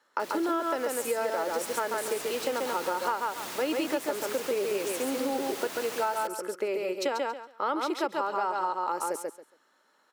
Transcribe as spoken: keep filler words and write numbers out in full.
अधुनातनस्य राजस्थानस्य केचन भागाः वैदिकसंस्कृतेः सिन्धु उपत्यकासंस्कृतेः च आंशिकभागाः आसन्।